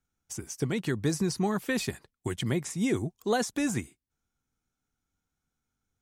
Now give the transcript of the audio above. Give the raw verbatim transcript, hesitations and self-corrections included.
to make your business more efficient, which makes you less busy.